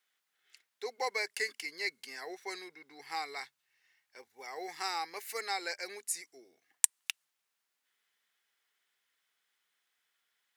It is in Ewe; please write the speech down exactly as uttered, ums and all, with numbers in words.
Togbɔ be kenke nye gɛawo ƒe nuɖuɖu hã la, eʋuawo hã mefena le eŋuti o.